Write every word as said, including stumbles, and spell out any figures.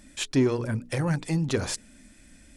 still an errant in justice,